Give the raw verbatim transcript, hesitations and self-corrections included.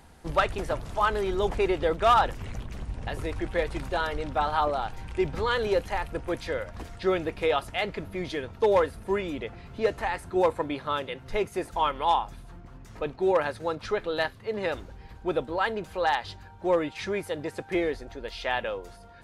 The Vikings have finally located their god. As they prepare to dine in Valhalla, they blindly attack the Butcher. During the chaos and confusion, Thor is freed. He attacks Gorr from behind and takes his arm off. But Gorr has one trick left in him. With a blinding flash, Gorr retreats and disappears into the shadows.